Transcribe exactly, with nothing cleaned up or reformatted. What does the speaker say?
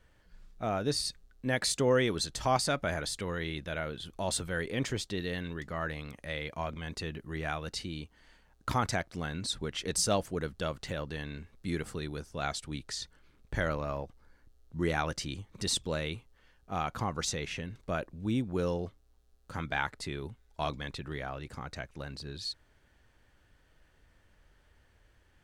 Uh, this next story, it was a toss-up. I had a story that I was also very interested in regarding a augmented reality contact lens, which itself would have dovetailed in beautifully with last week's parallel reality display uh, conversation. But we will come back to augmented reality contact lenses.